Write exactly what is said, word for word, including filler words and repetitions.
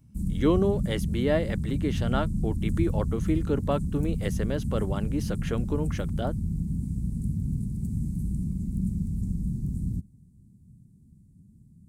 YONO SBI ऍप्लिकेशनाक OTP autofill करपाक तुमी SMS परवानगी सक्षम करूंक शकतात?